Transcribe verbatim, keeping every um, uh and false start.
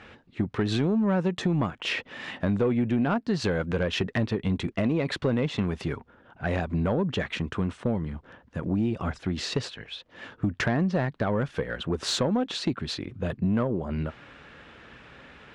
You presume rather too much, and though you do not deserve that I should enter into any explanation with you, I have no objection to inform you that we are three sisters, who transact our affairs with so much secrecy that no one knows.